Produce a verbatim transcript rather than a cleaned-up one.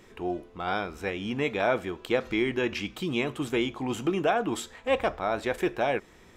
Mas é inegável que a perda de quinhentos veículos blindados é capaz de afetar